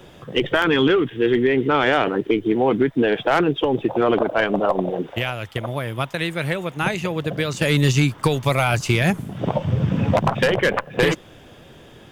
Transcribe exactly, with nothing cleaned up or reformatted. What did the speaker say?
Ik sta in Lood, dus ik denk, nou ja, dan kan ik hier mooi buiten staan in het zon zitten terwijl ik met hij aan het bellen ben. Ja, dat is mooi. Want er is weer heel wat nice over de Beeldse Energiecoöperatie, hè? Zeker, zeker.